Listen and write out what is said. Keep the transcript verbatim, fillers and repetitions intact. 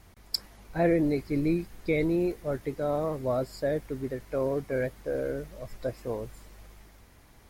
Ironically, Kenny Ortega was said to be the tour director of the shows.